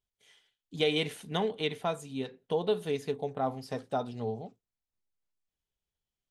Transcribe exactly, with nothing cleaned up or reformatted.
E aí ele não, ele fazia toda vez que ele comprava um set de dados novo.